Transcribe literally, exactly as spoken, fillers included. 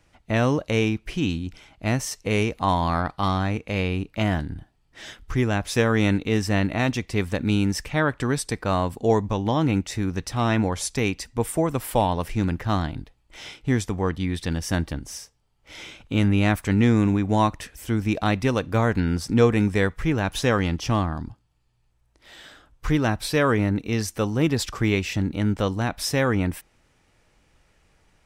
L A P S A R I A N. Prelapsarian is an adjective that means characteristic of or belonging to the time or state before the fall of humankind. Here's the word used in a sentence. In the afternoon we walked through the idyllic gardens, noting their prelapsarian charm. Prelapsarian is the latest creation in the Lapsarian